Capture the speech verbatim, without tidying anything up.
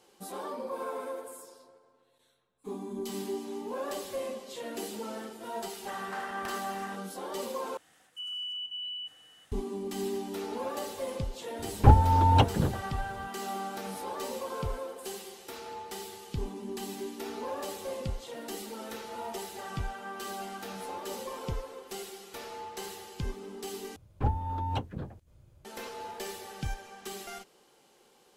Some words, ooh, a picture's worth a thousand words. Ooh, a picture's worth a thousand words. Ooh, a picture's worth a thousand words.